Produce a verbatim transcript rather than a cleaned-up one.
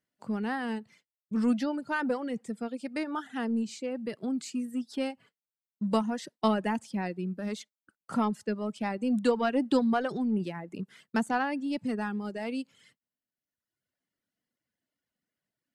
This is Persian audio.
کنن رجوع میکنن به اون اتفاقی که ببین ما همیشه به اون چیزی که باهاش عادت کردیم، بهش کامفتبل کردیم، دوباره دنبال اون میگردیم. مثلا اگه یه پدر مادری